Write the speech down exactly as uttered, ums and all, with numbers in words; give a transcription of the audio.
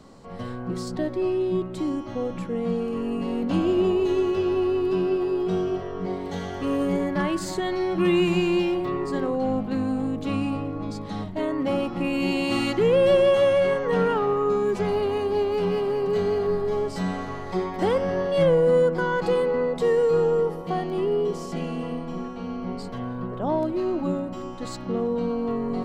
You studied to portray me in ice and greens and old blue jeans and naked in the roses. Then you got into funny scenes that all your work discloses.